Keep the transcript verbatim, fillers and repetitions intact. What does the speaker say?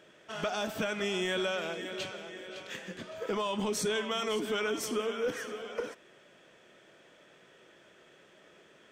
بعثنی الیک، امام حسین منو فرستاده.